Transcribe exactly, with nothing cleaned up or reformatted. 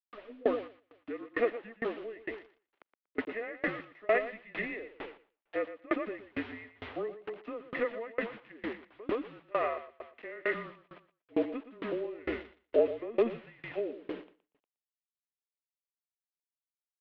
Because you believe the cat is trying to get in, and something that needs room to come right to you. Most of the time, characters will put their blame on most of these holes.